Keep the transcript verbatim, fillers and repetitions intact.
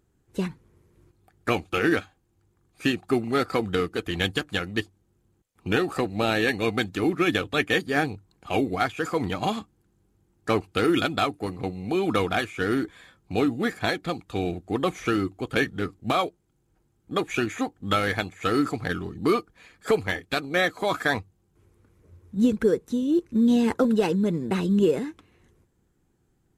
Chàng. Công tử à, khiêm cung không được thì nên chấp nhận đi. Nếu không may ngôi minh chủ rơi vào tay kẻ gian, hậu quả sẽ không nhỏ. Công tử lãnh đạo quần hùng mưu đầu đại sự, mỗi quyết hải thâm thù của đốc sư có thể được báo. Đốc sư suốt đời hành sự không hề lùi bước, không hề tranh né khó khăn. Viên Thừa Chí nghe ông dạy mình đại nghĩa,